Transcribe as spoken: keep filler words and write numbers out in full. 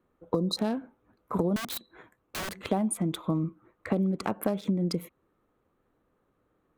Unter-, Grund- und Kleinzentrum können mit abweichenden Definitionen